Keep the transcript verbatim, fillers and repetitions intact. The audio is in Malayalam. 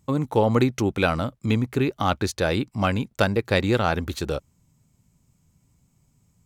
അവൻ കോമഡി ട്രൂപ്പിലാണ് മിമിക്രി ആർട്ടിസ്റ്റായി മണി തന്റെ കരിയർ ആരംഭിച്ചത്.